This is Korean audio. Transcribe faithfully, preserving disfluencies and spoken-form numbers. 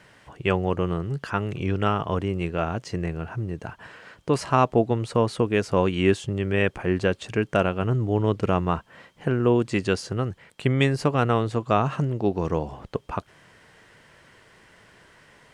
영어로는 강유나 어린이가 진행을 합니다. 또 사복음서 속에서 예수님의 발자취를 따라가는 모노드라마 헬로우 지저스는 김민석 아나운서가 한국어로 또 박